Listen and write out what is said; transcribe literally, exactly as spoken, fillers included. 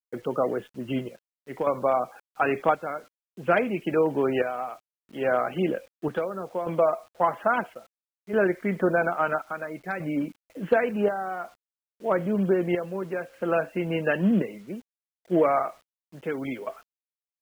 kutoka West Virginia. Ni kwamba alipata zaidi kidogo ya ya Hillary. Utaona kwamba kwa sasa Hillary Clinton anahitaji ana, ana zaidi ya wajumbe mia moja thelathini na nne hivi kuwa mteuliwa.